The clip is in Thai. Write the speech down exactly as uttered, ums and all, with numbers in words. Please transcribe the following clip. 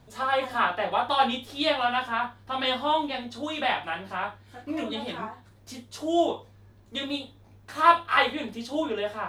ใช่ค่ะแต่ว่าตอนนี้เที่ยงแล้วนะคะทำไมห้องยังชุ่ยแบบนั้นคะหนูยังเห็นทิชชู่ยังมีคราบไออยู่ในทิชชู่อยู่เลยค่ะ